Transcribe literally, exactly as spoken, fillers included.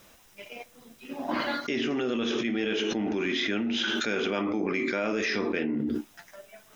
És una de les primeres composicions que es van publicar de Chopin.